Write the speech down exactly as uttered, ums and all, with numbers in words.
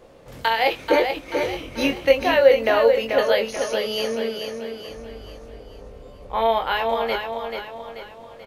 I, I, you think I would know I would because know I've because seen, I've seen. Oh, I wanted. I wanted.